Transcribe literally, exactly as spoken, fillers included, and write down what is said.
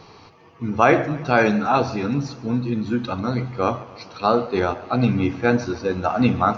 In weiten Teilen Asiens und in Südamerika strahlt der Anime-Fernsehsender Animax